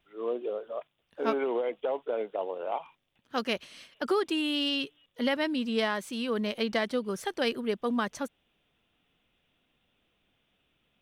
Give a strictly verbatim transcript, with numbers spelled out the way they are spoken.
လိုကြောတော့အဲ့လိုပဲကြောက်ပြန်တာပါလားဟုတ်ကဲ့အခုဒီ eleven Media စီ အီ အို နဲ့ Editor ချုပ်ကိုဆက်သွယ်ဥပဒေပုံမှန်